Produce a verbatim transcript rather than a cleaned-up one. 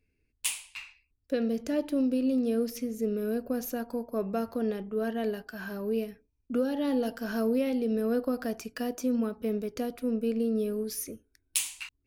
Pembe tatu mbili nyeusi zimewekwa sako kwa bako na duara la kahawia. Duara la kahawia limewekwa katikati mwa pembe tatu mbili nyeusi.